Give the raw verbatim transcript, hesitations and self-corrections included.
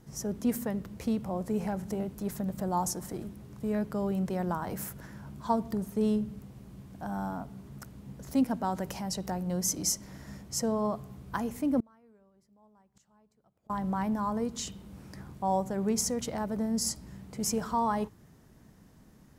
So different people, they have their different philosophy, their goal in their life. How do they uh, think about the cancer diagnosis? So I think my role is more like try to apply my knowledge or the research evidence to see how I